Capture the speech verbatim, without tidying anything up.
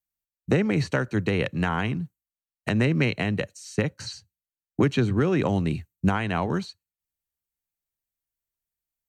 They may start their day at nine and they may end at six, which is really only nine hours.